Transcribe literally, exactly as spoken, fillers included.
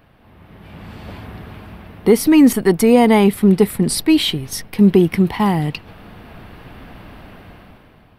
This means that the D N A from different species can be compared.